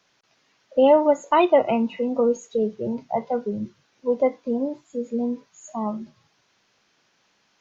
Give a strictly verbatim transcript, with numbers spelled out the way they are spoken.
Air was either entering or escaping at a whim, with a thin, sizzling sound.